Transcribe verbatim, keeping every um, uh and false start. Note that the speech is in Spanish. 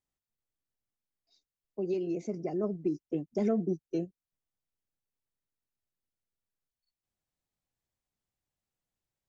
Oye, Eliezer, ya los viste, ya los viste.